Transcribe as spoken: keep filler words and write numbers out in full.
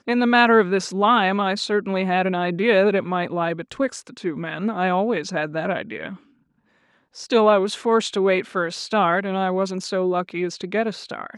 In the matter of this lime, I certainly had an idea that it might lie betwixt the two men. I always had that idea. Still, I was forced to wait for a start, and I wasn't so lucky as to get a start.